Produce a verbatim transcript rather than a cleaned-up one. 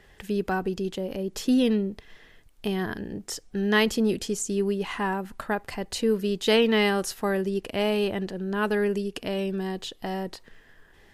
V Bobby D J eighteen, and nineteen U T C we have Crabcat two v J Nails for League A and another League A match at